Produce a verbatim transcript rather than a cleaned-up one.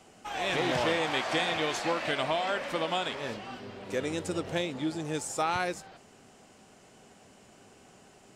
And K J McDaniels working hard for the money. And getting into the paint, using his size.